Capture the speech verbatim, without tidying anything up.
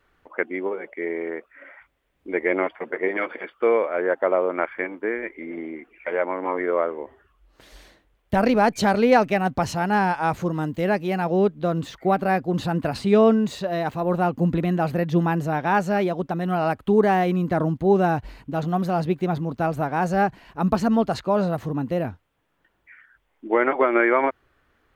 objetivo de que de que nuestro pequeño gesto haya calado en la gente y hayamos movido algo. T'ha arribat, Charlie, el que ha anat passant a, a Formentera? Aquí hi ha hagut doncs, quatre concentracions eh, a favor del compliment dels drets humans a Gaza. Hi ha hagut també una lectura ininterrompuda dels noms de les víctimes mortals de Gaza. Han passat moltes coses a Formentera. Bueno, cuando íbamos